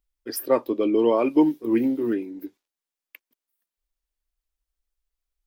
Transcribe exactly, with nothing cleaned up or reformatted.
Estratto dal loro album "Ring Ring".